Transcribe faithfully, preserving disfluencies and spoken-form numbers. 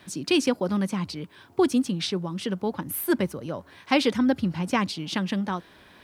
这些活动的价值不仅仅是王室的拨款四倍左右，还使他们的品牌价值上升到